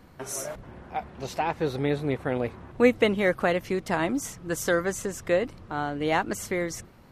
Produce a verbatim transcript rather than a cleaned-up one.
Uh, the staff is amazingly friendly. We've been here quite a few times. The service is good. Uh, the atmosphere is